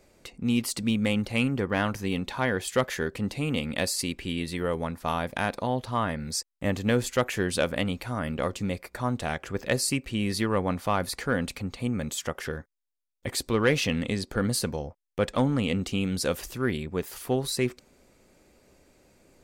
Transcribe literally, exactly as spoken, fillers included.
needs to be maintained around the entire structure containing S C P zero one five at all times, and no structures of any kind are to make contact with S C P zero one five's current containment structure. Exploration is permissible, but only in teams of three with full safety.